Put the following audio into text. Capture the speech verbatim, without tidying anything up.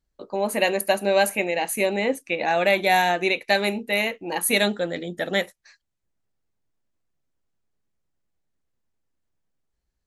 o cómo serán estas nuevas generaciones que ahora ya directamente nacieron con el internet.